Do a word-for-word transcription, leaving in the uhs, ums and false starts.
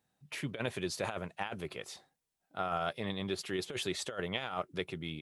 true benefit is to have an advocate uh, in an industry, especially starting out, that could be